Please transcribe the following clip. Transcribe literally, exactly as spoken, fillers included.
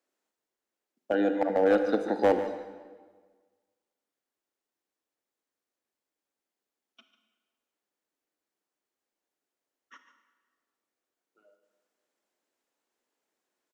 هي المعنويات صفر خالص.